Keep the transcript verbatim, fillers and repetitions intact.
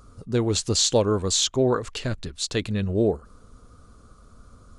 There was the slaughter of a score of captives taken in war.